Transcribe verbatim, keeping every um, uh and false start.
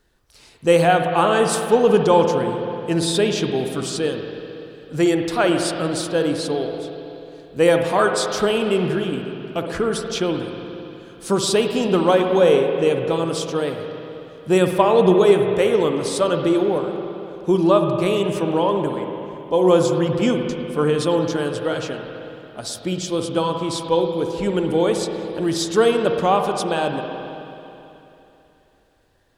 They have eyes full of adultery, insatiable for sin. They entice unsteady souls. They have hearts trained in greed, accursed children. Forsaking the right way, they have gone astray. They have followed the way of Balaam, the son of Beor, who loved gain from wrongdoing, but was rebuked for his own transgression. A speechless donkey spoke with human voice and restrained the prophet's madness.